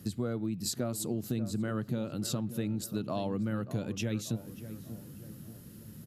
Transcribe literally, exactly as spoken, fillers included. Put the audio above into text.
is where we discuss all things America and some things that are America adjacent.